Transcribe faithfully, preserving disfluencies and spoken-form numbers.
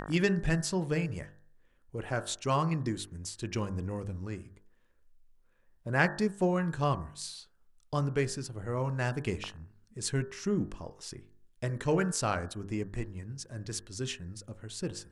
Even Pennsylvania would have strong inducements to join the Northern League. An active foreign commerce, on the basis of her own navigation, is her true policy, and coincides with the opinions and dispositions of her citizens.